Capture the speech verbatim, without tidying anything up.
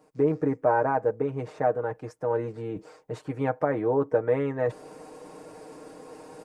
bem preparada, bem recheada na questão ali de, acho que vinha paiô também, né?